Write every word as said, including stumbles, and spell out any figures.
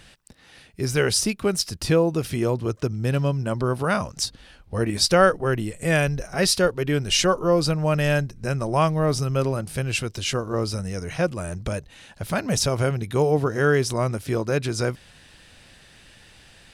Is there a sequence to till the field with the minimum number of rounds? Where do you start? Where do you end? I start by doing the short rows on one end, then the long rows in the middle, and finish with the short rows on the other headland. But I find myself having to go over areas along the field edges I've